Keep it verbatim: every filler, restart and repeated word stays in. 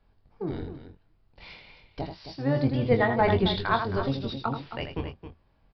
Hm. Das würde diese langweilige Straße so richtig aufwecken.